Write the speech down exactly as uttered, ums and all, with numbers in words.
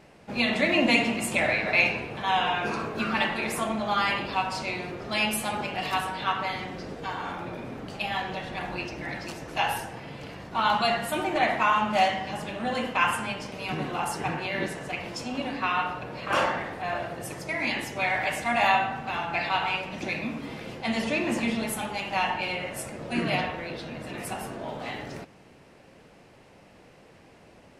You know, dreaming big can be scary, right? Um, you kind of put yourself on the line, you have to claim something that hasn't happened, um, and there's no way to guarantee success. Uh, but something that I found that has been really fascinating to me over the last five years is I continue to have a pattern of this experience where I start out uh, by having a dream, and this dream is usually something that is completely out of reach and is inaccessible. And